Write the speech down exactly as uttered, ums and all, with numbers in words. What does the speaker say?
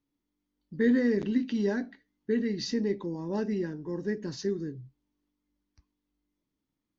Bere erlikiak bere izeneko abadian gordeta zeuden.